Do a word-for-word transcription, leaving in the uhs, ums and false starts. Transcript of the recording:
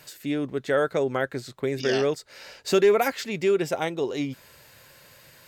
feud with Jericho, Marcus Queensberry yeah. rules. So they would actually do this angle. A